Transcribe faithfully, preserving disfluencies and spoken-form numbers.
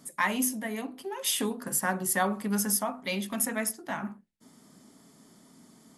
Aí isso daí é o que machuca, sabe? Isso é algo que você só aprende quando você vai estudar.